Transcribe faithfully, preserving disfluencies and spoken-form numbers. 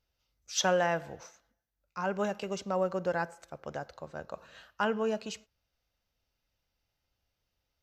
przelewów, albo jakiegoś małego doradztwa podatkowego, albo jakiś